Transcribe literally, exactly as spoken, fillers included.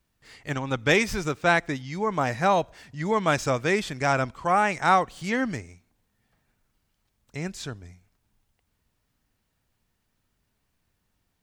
And on the basis of the fact that you are my help, you are my salvation, God, I'm crying out, hear me. Answer me.